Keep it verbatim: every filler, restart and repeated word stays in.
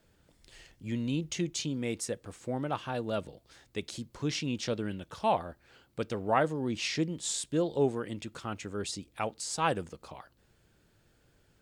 You need two teammates that perform at a high level, that keep pushing each other in the car, but the rivalry shouldn't spill over into controversy outside of the car.